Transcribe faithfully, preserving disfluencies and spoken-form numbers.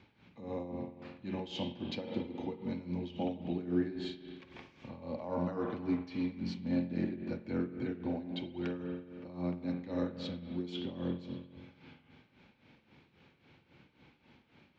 uh, you know, some protective equipment in those vulnerable areas. Uh, our American League team is mandated that they're they're going to wear uh, neck guards and wrist guards. And